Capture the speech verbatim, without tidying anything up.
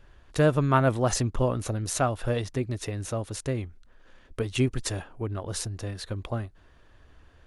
To have a man of less importance than himself hurt his dignity and self-esteem, but Jupiter would not listen to his complaint.